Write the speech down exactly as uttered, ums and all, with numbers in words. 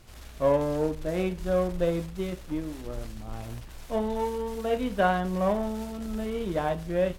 Oh, babes, oh, babes, if you were mine. Oh, ladies, I'm lonely. I'd dress